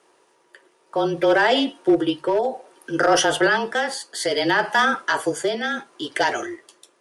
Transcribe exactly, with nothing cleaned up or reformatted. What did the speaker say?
Con Toray publicó "Rosas blancas", "Serenata", "Azucena" y "Carol".